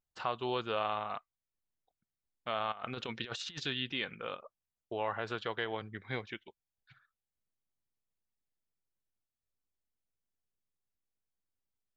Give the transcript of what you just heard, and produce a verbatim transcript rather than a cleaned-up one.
擦桌子啊啊、那种比较细致一点的活儿，还是交给我女朋友去做。